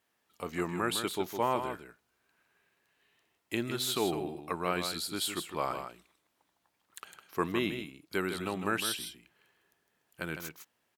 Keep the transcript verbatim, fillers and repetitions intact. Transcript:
of your merciful Father. In the soul arises this reply: For me there is no mercy, and it